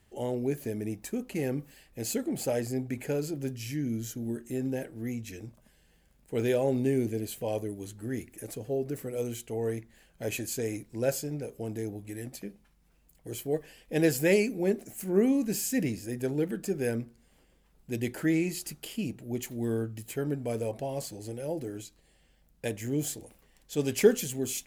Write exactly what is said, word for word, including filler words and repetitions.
on with him, and he took him and circumcised him because of the Jews who were in that region, for they all knew that his father was Greek. That's a whole different other story, I should say, lesson that one day we'll get into. Verse four, and as they went through the cities, they delivered to them the decrees to keep, which were determined by the apostles and elders at Jerusalem. So the churches were